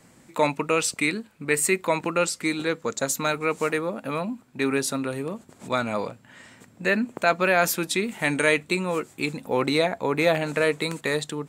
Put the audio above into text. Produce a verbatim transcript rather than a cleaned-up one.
Computer skill basic computer skill रे पचास mark रो पड़िबो एवं ड्यूरेशन रहिबो वन आवर। देन तापरे आसुची hand writing in Odia Odia hand writing test